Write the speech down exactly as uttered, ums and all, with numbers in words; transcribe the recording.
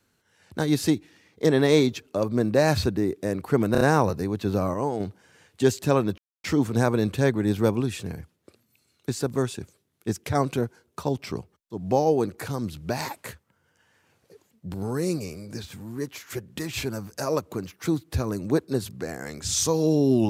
Now, you see, in an age of mendacity and criminality, which is our own, just telling the truth and having integrity is revolutionary. It's subversive. It's countercultural. So Baldwin comes back bringing this rich tradition of eloquence, truth-telling, witness-bearing, soul